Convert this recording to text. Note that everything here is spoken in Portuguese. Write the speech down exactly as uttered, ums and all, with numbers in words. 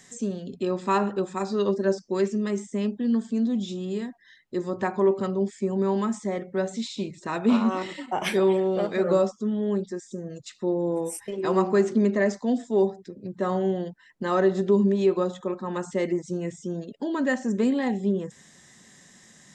Sim, eu fa eu faço outras coisas, mas sempre no fim do dia eu vou estar colocando um filme ou uma série pra eu assistir, sabe? Ah, tá. Eu, eu Aham. gosto muito, assim, tipo, é uma Sim. coisa que me traz conforto. Então, na hora de dormir, eu gosto de colocar uma sériezinha assim, uma dessas bem levinhas,